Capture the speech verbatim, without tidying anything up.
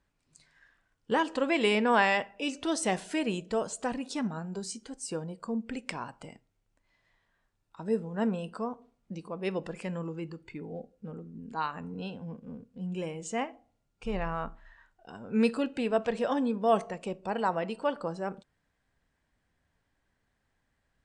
L'altro veleno è: il tuo sé ferito sta richiamando situazioni complicate. Avevo un amico, dico avevo perché non lo vedo più, non lo, da anni, un inglese, che era, uh, mi colpiva perché ogni volta che parlava di qualcosa